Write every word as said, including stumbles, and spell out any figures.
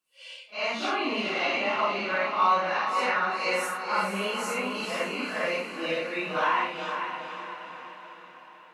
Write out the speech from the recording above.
And joining me today to help me break all of that down is amazing E W Craig, Glitter Green Black.